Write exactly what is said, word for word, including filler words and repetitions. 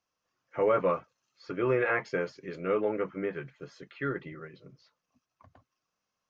However, civilian access is no longer permitted for security reasons.